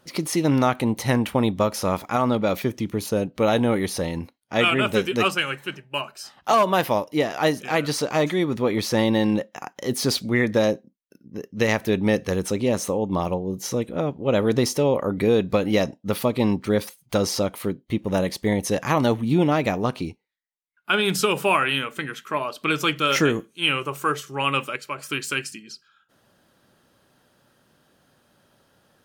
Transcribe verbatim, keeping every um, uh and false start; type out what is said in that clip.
You could see them knocking ten, twenty bucks off. I don't know about fifty percent, but I know what you're saying. I no, agree. Not fifty, the, the, I was saying like fifty bucks. Oh, my fault. Yeah, I, yeah. I just, I agree with what you're saying, and it's just weird that they have to admit that it's like, yeah, it's the old model. It's like, oh, whatever. They still are good, but yeah, the fucking drift does suck for people that experience it. I don't know. You and I got lucky. I mean, so far, you know, fingers crossed, but it's like the, True. you know, the first run of Xbox three sixties.